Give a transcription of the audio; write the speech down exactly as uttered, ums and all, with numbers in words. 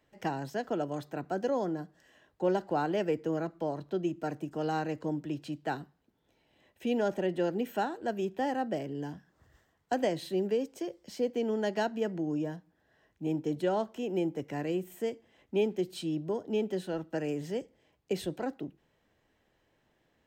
a casa con la vostra padrona, con la quale avete un rapporto di particolare complicità. Fino a tre giorni fa la vita era bella. Adesso invece siete in una gabbia buia. Niente giochi, niente carezze, niente cibo, niente sorprese e soprattutto